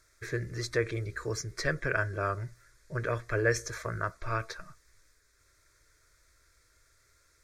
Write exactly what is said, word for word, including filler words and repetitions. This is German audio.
befinden sich dagegen die großen Tempelanlagen und auch Paläste von Napata.